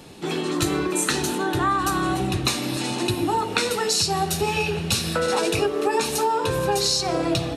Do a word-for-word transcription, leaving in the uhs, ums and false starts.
Like a breath of fresh air.